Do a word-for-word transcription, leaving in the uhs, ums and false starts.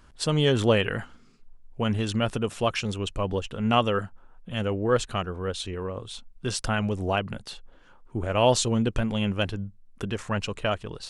Some years later, when his method of fluxions was published, another and a worse controversy arose, this time with Leibniz, who had also independently invented the differential calculus.